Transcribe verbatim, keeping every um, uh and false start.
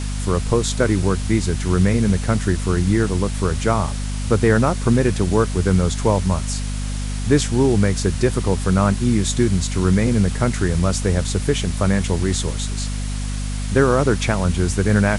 for a post-study work visa to remain in the country for a year to look for a job, but they are not permitted to work within those twelve months. This rule makes it difficult for non-E U students to remain in the country unless they have sufficient financial resources. There are other challenges that international